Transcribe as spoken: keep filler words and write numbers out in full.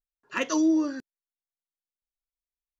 Thái Tu